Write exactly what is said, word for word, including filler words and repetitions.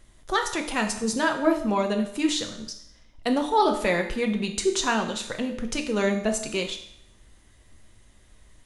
Plaster cast was not worth more than a few shillings, and the whole affair appeared to be too childish for any particular investigation.